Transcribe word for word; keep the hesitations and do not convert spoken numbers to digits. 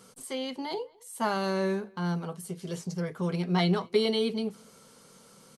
this evening. So, um, and obviously if you listen to the recording, it may not be an evening